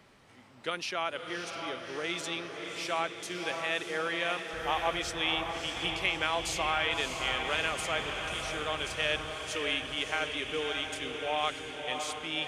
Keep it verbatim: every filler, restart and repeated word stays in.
Gunshot appears to be a grazing shot to the head area. Uh, obviously, he, he came outside and, and ran outside with a t-shirt on his head, so he, he had the ability to walk and speak